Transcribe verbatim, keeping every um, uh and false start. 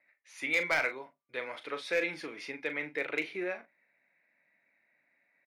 Sin embargo, demostró ser insuficientemente rígida